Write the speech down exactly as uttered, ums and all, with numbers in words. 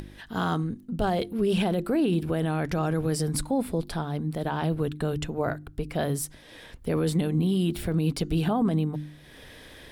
Um, but we had agreed when our daughter was in school full time that I would go to work because there was no need for me to be home anymore.